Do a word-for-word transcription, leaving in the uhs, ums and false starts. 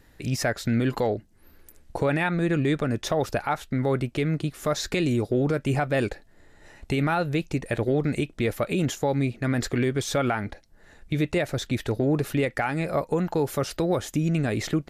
Isaksen Mølgaard. K N R mødte løberne torsdag aften, hvor de gennemgik forskellige ruter, de har valgt. Det er meget vigtigt, at ruten ikke bliver for ensformig, når man skal løbe så langt. Vi vil derfor skifte rute flere gange og undgå for store stigninger i slutningen.